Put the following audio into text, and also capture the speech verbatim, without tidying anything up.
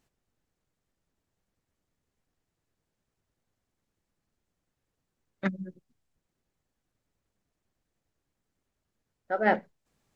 อืมแล้วแบบ